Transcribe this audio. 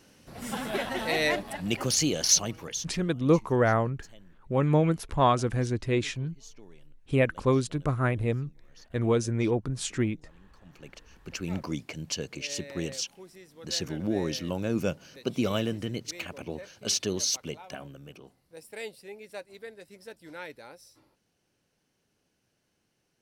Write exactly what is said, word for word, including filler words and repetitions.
Uh, Nicosia, Cyprus. Timid look around, one moment's pause of hesitation. He had closed it behind him and was in the open street. Conflict between Greek and Turkish Cypriots. The civil war is long over, but the island and its capital are still split down the middle. The strange thing is that even the things that unite us